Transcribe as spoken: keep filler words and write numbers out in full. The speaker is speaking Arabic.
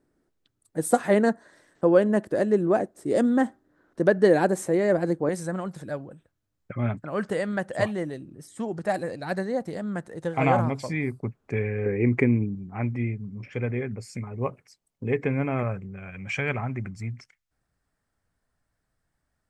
الصح هنا هو انك تقلل الوقت، يا اما تبدل العاده السيئه بعاده كويسه زي ما انا قلت في الاول. تمام. انا قلت يا اما صح. تقلل السوق بتاع العاده ديت، يا اما ت- انا عن تغيرها نفسي خالص. كنت آه، يمكن عندي المشكله ديت، بس مع الوقت لقيت ان انا المشاغل عندي بتزيد.